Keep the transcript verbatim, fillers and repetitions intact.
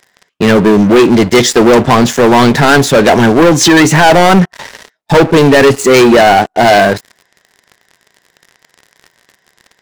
you know, been waiting to ditch the Wilpons for a long time, so I got my World Series hat on, hoping that it's a, uh, uh,